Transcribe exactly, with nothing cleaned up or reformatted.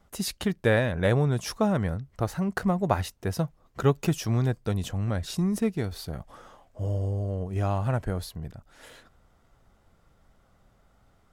티 시킬 때 레몬을 추가하면 더 상큼하고 맛있대서 그렇게 주문했더니 정말 신세계였어요. 오, 야, 하나 배웠습니다.